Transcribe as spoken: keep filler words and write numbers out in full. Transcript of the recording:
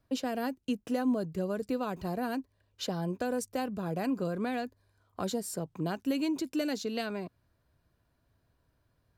शारांत इतल्या मध्यवर्ती वाठारांत शांत रस्त्यार भाड्यान घर मेळत अशें सपनांत लेगीत चिंतलें नाशिल्लें हावें.